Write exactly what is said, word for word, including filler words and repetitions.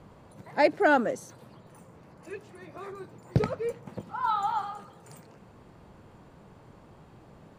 I promise.